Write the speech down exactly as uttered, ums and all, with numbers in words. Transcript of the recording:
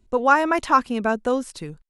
But why am I talking about those two?